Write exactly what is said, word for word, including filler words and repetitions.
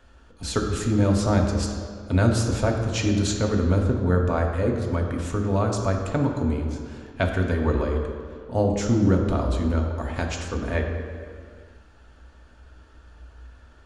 A certain female scientist announced the fact that she had discovered a method whereby eggs might be fertilized by chemical means after they were laid. All true reptiles, you know, are hatched from egg.